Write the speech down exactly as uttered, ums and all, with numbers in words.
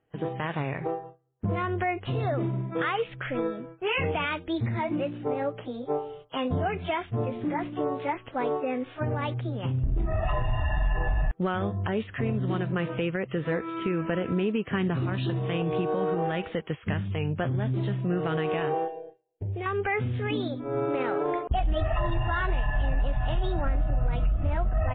as a satire. Number two, ice cream. They're bad because it's milky, and you're just disgusting just like them for liking it. Well, ice cream's one of my favorite desserts too, but it may be kinda harsh of saying people who likes it disgusting, but let's just move on, I guess. Number three, milk. It makes me vomit, and if anyone who likes milk